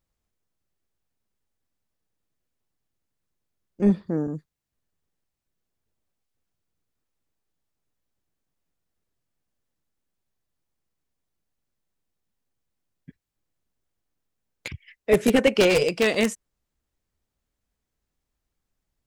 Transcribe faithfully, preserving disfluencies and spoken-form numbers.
Ujú. Eh, fíjate que que es